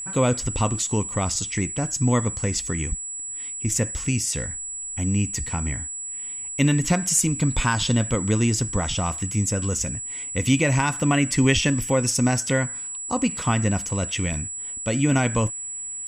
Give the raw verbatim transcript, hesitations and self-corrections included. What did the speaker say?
Go out to the public school across the street. That's more of a place for you." He said, "Please, sir, I need to come here." In an attempt to seem compassionate, but really as a brush off, the dean said, "Listen, if you get half the money tuition before the semester, I'll be kind enough to let you in. But you and I both..."